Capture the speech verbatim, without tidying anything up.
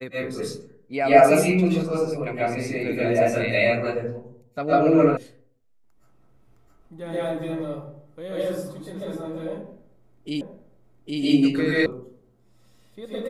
Eh, pues, y habla así muchas cosas sobre cambios y ciclos de la vida eterna. Está muy Está muy bueno. bueno. Ya, ya entiendo. Oye, eso se escucha interesante, ¿eh? Y, y, ¿Y tú qué? Fíjate